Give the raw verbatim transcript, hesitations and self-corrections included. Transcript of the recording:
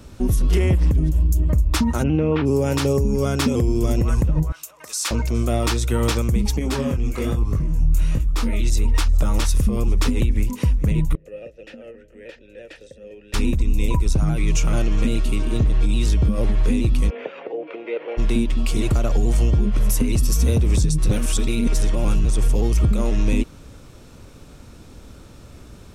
I know, I know, I know, I know. There's something about this girl that makes me wanna go crazy. Bouncing for my baby. Make a brother not regret and left us old lady. Niggas, how you trying to make it in the easy bubble bacon? Open that one day to kick out of oven with the taste. Instead of resisting, I'm free. It's the one as a foes we're gon' make.